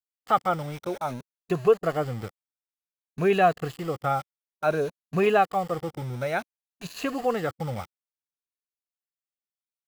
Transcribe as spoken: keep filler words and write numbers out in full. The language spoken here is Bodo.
साफा नङैखौ आं जोबोद रागा जोंदों। मैला थोरसि-लथा आरो मैला काउन्टारफोरखौ नुनाया इसेबो गनायजाथाव नङा।